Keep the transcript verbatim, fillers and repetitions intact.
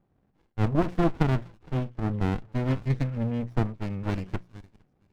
I'm not sure kind of thing on that. Do you, do you think we need something really to